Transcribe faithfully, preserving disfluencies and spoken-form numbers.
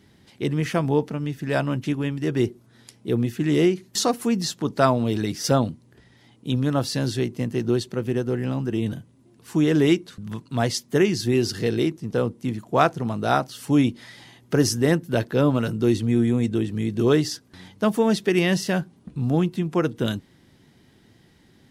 ele me chamou para me filiar no antigo M D B. Eu me filiei, só fui disputar uma eleição em mil novecentos e oitenta e dois para vereador em Londrina. Fui eleito, mais três vezes reeleito, então eu tive quatro mandatos, fui presidente da Câmara em dois mil e um e dois mil e dois, então foi uma experiência muito importante.